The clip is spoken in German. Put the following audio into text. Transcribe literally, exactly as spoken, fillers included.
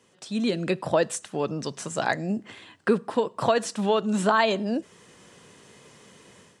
Reptilien gekreuzt wurden sozusagen, gekreuzt worden seien.